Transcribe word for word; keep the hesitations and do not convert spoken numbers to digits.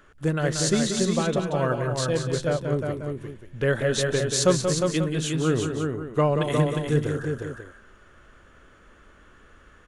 Then I seized him by the arm and said without moving, "There has been something in this room gone in thither."